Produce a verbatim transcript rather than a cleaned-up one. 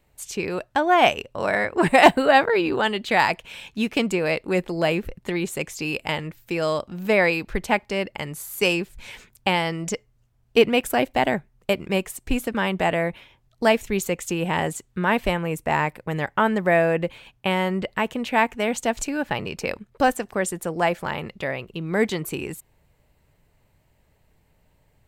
to L A or whoever you want to track, you can do it with Life three sixty and feel very protected and safe. And it makes life better. It makes peace of mind better. Life three sixty has my family's back when they're on the road, and I can track their stuff too if I need to. Plus, of course, it's a lifeline during emergencies.